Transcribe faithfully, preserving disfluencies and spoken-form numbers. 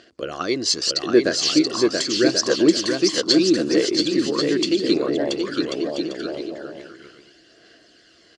But I insisted but I that she ought to rest at least fifteen days before undertaking a long journey.